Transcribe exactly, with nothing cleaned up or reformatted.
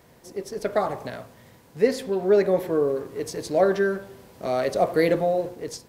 It's, it's a product now. This, we're really going for, it's, it's larger, uh, it's upgradable, it's